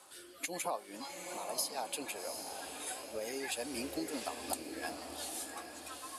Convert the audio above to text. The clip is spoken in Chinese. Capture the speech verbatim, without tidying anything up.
钟少云，马来西亚政治人物，为人民公正党党员。